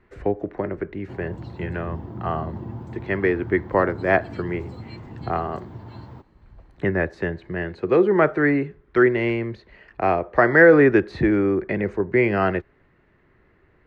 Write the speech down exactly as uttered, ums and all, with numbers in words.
focal point of a defense, you know. Um, Dikembe is a big part of that for me um, in that sense, man. So those are my three three names, uh, primarily the two. And if we're being honest,